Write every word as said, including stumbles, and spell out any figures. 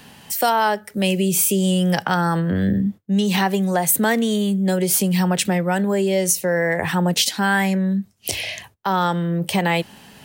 fuck, maybe seeing um, me having less money, noticing how much my runway is for how much time. Um, can I